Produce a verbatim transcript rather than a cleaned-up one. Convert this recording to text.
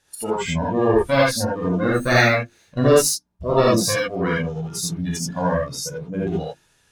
distortion or little effects on a little bit of thing. And let's hold on the sample rate a little bit so we can get some color on this thing. Maybe we'll